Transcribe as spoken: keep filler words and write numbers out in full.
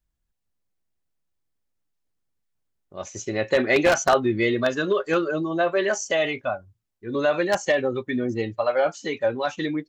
Nossa, esse Neto é, é engraçado de ver ele, mas eu não, eu, eu não levo ele a sério, hein, cara. Eu não levo ele a sério nas opiniões dele. Falar a verdade pra você, cara. Eu não acho ele muito